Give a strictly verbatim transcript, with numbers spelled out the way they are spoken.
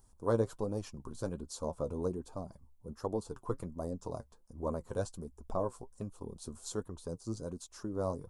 The right explanation presented itself at a later time, when troubles had quickened my intellect, and when I could estimate the powerful influence of circumstances at its true value.